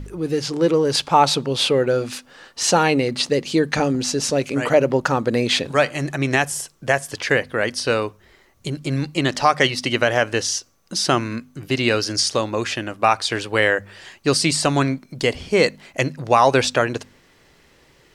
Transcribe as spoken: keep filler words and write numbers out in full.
with as little as possible sort of signage, that here comes this like incredible right. combination. Right. And I mean, that's that's the trick, right? So in, in, in a talk I used to give, I'd have this some videos in slow motion of boxers where you'll see someone get hit, and while they're starting to